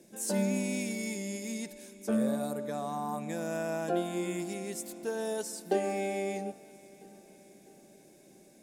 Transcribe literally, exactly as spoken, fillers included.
zieht, zergangen ist des Winds.